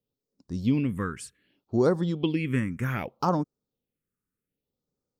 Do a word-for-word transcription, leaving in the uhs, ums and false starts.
the universe, whoever you believe in, God, I don't